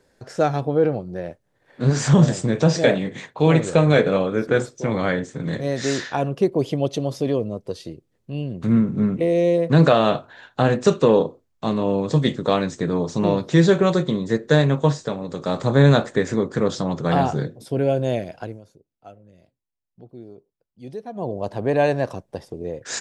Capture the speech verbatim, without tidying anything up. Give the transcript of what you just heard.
たくさん運べるもんで、うん、そうですね。確かで、に、効率考そうだよ。えたら絶対そっちの方がそうそ早いですよう。ね。ね、で、あの、結構日持ちもするようになったし。うん。うんうん。えなんか、あれちょっと、あの、トピックがあるんですけど、そー、うの、ん。給食の時に絶対残してたものとか、食べれなくてすごい苦労したものとかありまあ、す？それはね、あります。あのね、僕、ゆで卵が食べられなかった人で、